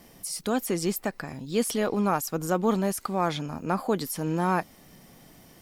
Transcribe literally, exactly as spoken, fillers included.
Ситуация здесь такая. Если у нас водозаборная скважина находится на